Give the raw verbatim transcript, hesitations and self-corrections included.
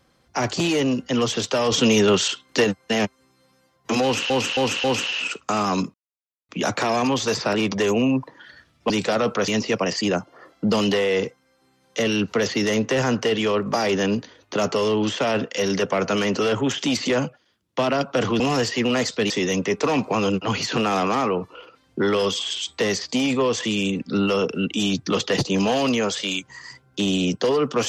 Aquí en, en los Estados Unidos tenemos, um, acabamos de salir de un dedicado a presidencia parecida, donde el presidente anterior, Biden, trató de usar el Departamento de Justicia para perjudicar, decir, una experiencia del presidente Trump, cuando no hizo nada malo. Los testigos y, lo, y los testimonios y, y todo el proceso